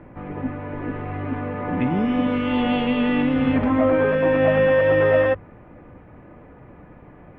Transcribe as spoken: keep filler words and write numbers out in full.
Be